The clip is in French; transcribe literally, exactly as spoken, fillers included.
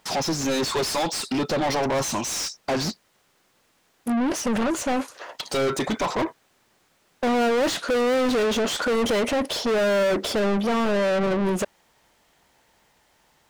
française des années soixante, notamment Georges Brassens. Avis? Oui, c'est bien ça. T'écoutes parfois? euh, Ouais, je connais, je, je, je connais quelqu'un qui, euh, qui aime bien euh, les